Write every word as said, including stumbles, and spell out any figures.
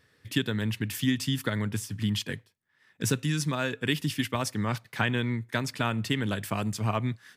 reflektierter Mensch mit viel Tiefgang und Disziplin steckt. Es hat dieses Mal richtig viel Spaß gemacht, keinen ganz klaren Themenleitfaden zu haben,